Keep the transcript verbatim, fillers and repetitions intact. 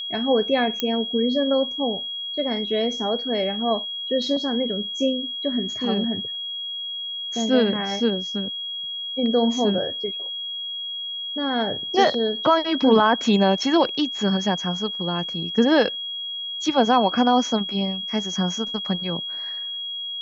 然后我第二天浑身都痛，就感觉小腿，然后就是身上那种筋就很疼是很疼，感觉是还是是运动后是。的这种。那就那是关于普嗯拉提呢？其实我一直很想尝试普拉提，可是基本上我看到身边开始尝试的朋友，